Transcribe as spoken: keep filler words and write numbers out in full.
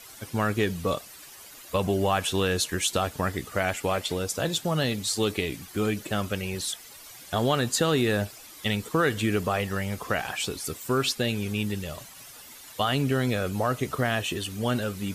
stock market bu bubble watch list or stock market crash watch list. I just want to just look at good companies. I want to tell you and encourage you to buy during a crash. That's the first thing you need to know. Buying during a market crash is one of the